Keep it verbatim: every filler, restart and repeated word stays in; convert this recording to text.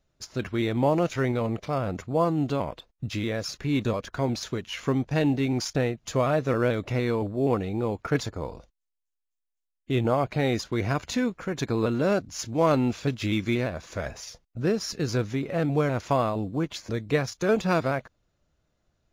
that we are monitoring on client one dot G S P dot com switch from pending state to either OK or warning or critical. In our case we have two critical alerts, one for G V F S. This is a VMware file which the guests don't have access